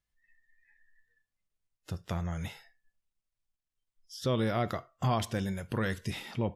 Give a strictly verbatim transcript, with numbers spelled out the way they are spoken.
Tota noin, se oli aika haasteellinen projekti